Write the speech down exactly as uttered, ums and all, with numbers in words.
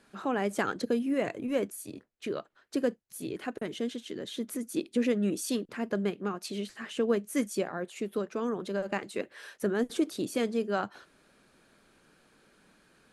后来讲这个悦悦己者，这个己它本身是指的是自己，就是女性她的美貌其实她是为自己而去做妆容，这个感觉怎么去体现这个